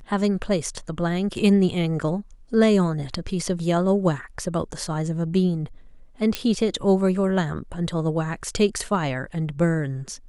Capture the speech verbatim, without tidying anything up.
Having placed the blank in the angle, lay on it a piece of yellow wax about the size of a bean, and heat it over your lamp until the wax takes fire and burns.